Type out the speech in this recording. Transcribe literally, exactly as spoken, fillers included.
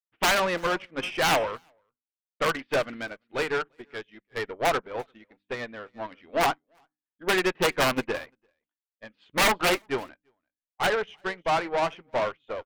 finally emerge from the shower thirty-seven minutes later because you pay the water bill so you can stay in there as long as you want. You're ready to take on the day and smell great doing it. Irish Spring Body Wash and Bar Soap